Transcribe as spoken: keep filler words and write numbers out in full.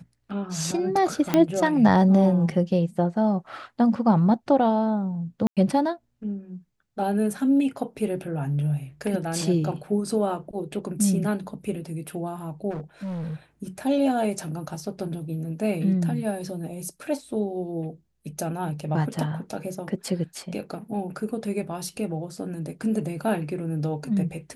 아, 나는 또 신맛이 그거 안 살짝 좋아해. 나는 어. 그게 있어서 난 그거 안 맞더라. 너 괜찮아? 음. 나는 산미 커피를 별로 안 좋아해. 그래서 나는 약간 그치. 고소하고 조금 응, 진한 커피를 되게 좋아하고, 응, 이탈리아에 잠깐 갔었던 적이 있는데, 응, 이탈리아에서는 에스프레소 있잖아. 이렇게 막 맞아. 홀짝홀짝 해서. 그치, 그치. 약간, 어, 그거 되게 맛있게 먹었었는데. 근데 내가 알기로는 너 그때 응.